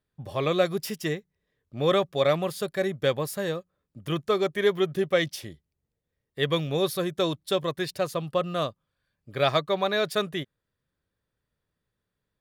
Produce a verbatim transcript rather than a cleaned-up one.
ଭଲ ଲାଗୁଛି ଯେ ମୋର ପରାମର୍ଶକାରୀ ବ୍ୟବସାୟ ଦ୍ରୁତ ଗତିରେ ବୃଦ୍ଧି ପାଇଛି, ଏବଂ ମୋ ସହିତ ଉଚ୍ଚ ପ୍ରତିଷ୍ଠା ସମ୍ପନ୍ନ ଗ୍ରାହକମାନେ ଅଛନ୍ତି।